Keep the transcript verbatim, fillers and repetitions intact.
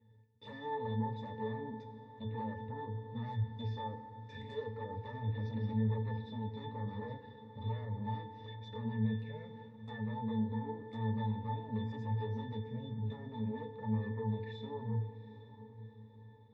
La mort sa plante, ils ne pleurent pas, non, ils sont très contents parce que c'est des opportunités qu'on aurait rarement. Ce qu'on a vécu en vingt vingt-deux et en vingt vingt, mais ça faisait depuis deux mille huit qu'on n'avait pas vécu ça. Là.